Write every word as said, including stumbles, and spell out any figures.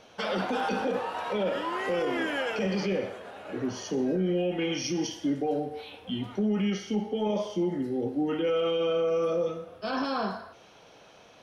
é, é, quer dizer, eu sou um homem justo e bom e por isso posso me orgulhar. Aham.